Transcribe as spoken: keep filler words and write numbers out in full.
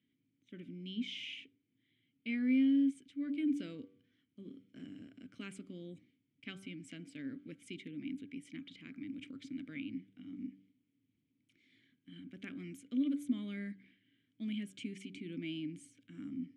sort of niche areas to work in. So uh, a classical calcium sensor with C two domains would be synaptotagmin, which works in the brain. Um, uh, but that one's a little bit smaller, only has two C two domains, um,